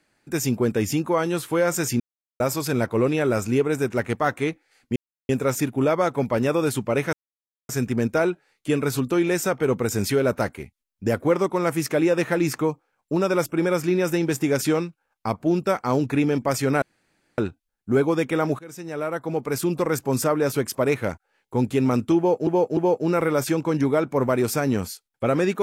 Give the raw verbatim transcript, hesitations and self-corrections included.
de cincuenta y cinco años fue asesinado a balazos en la colonia Las Liebres de Tlaquepaque, mientras circulaba acompañado de su pareja sentimental, quien resultó ilesa pero presenció el ataque. De acuerdo con la Fiscalía de Jalisco, una de las primeras líneas de investigación apunta a un crimen pasional, luego de que la mujer señalara como presunto responsable a su expareja, con quien mantuvo hubo, hubo una relación conyugal por varios años. Paramédicos